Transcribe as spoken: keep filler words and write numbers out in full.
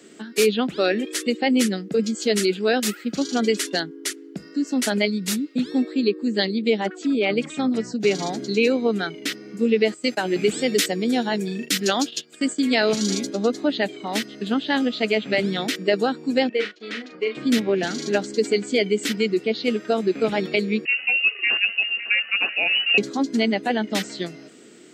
Et Jean-Paul, Stéphane et Non, auditionnent les joueurs du tripot clandestin. Tous ont un alibi, y compris les cousins Liberati et Alexandre Soubeyran, Léo Romain. Bouleversé par le décès de sa meilleure amie, Blanche, Cécilia Ornu, reproche à Franck, Jean-Charles Chagache-Bagnan, d'avoir couvert Delphine, Delphine Rollin, lorsque celle-ci a décidé de cacher le corps de Coralie. Elle lui... Et Franck n'a pas l'intention.